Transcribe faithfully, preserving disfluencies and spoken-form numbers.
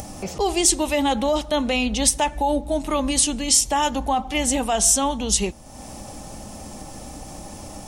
O vice-governador também destacou o compromisso do Estado com a preservação dos recursos